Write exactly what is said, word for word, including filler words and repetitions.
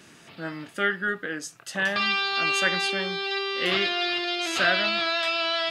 And then the third group is ten on the second string, eight, seven,